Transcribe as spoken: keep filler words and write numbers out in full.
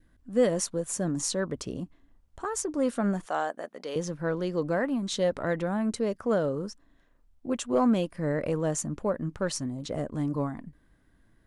This with some acerbity, possibly from the thought that the days of her legal guardianship are drawing to a close, which will make her a less important personage at Llangorren.